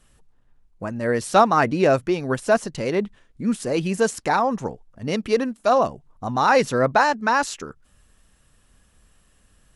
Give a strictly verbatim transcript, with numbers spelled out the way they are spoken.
When there is some idea of being resuscitated, you say he's a scoundrel, an impudent fellow, a miser, a bad master.